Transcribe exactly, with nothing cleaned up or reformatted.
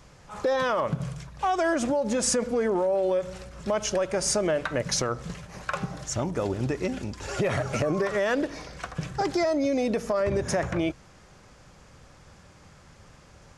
down. Others will just simply roll it much like a cement mixer. Some go end to end. Yeah, end to end. Again, you need to find the technique